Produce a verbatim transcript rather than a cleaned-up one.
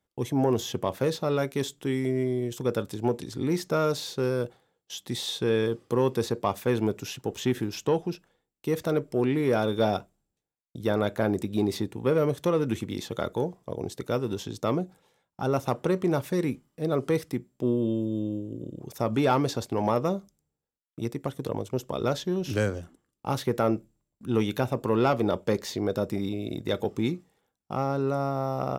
όχι μόνο στις επαφές, αλλά και στη, στον καταρτισμό της λίστας, στις πρώτες επαφές με τους υποψήφιους στόχους, και έφτανε πολύ αργά για να κάνει την κίνησή του. Βέβαια μέχρι τώρα δεν του έχει βγει σε κακό, αγωνιστικά δεν το συζητάμε, αλλά θα πρέπει να φέρει έναν παίχτη που θα μπει άμεσα στην ομάδα, γιατί υπάρχει και ο τραυματισμός του Παλάσιος. Βέβαια. Άσχετα αν λογικά θα προλάβει να παίξει μετά τη διακοπή, αλλά